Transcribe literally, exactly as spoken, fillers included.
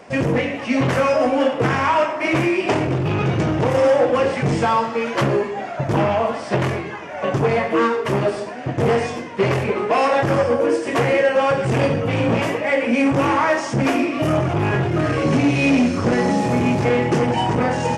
You think you know about me? Oh, what you saw me do all say, and where I was yesterday. All I know was today the Lord took me in and He washed me. He cleansed me in His precious